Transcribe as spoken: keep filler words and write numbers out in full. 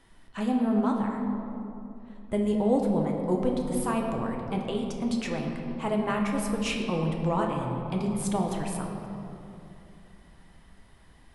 I am your mother." Then the old woman opened the sideboard and ate and drank, had a mattress which she owned brought in, and installed herself.